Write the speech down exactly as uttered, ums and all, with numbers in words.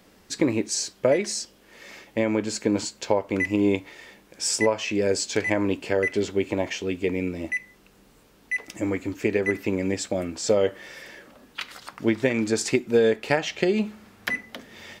Just going to hit space, and we're just going to type in here slushy as to how many characters we can actually get in there, and we can fit everything in this one. So we then just hit the cache key,